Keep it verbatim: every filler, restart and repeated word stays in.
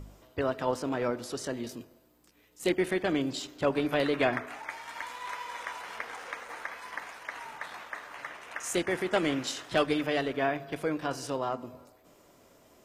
pela causa maior do socialismo. Sei perfeitamente que alguém vai alegar. Sei perfeitamente que alguém vai alegar que foi um caso isolado.